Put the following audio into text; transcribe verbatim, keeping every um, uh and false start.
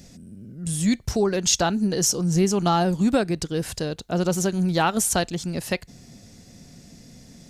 Südpol entstanden ist und saisonal rübergedriftet. Also dass es einen jahreszeitlichen Effekt